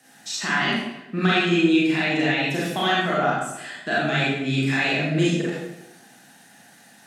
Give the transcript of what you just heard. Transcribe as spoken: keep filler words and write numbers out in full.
Tag Made in U K Day to find products that are made in the U K and meet the